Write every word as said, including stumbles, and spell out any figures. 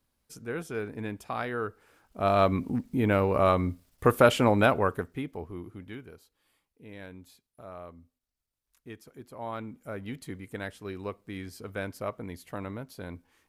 There's a, an entire, um, you know, um, professional network of people who who do this, and um, it's it's on uh, YouTube. You can actually look these events up and these tournaments, and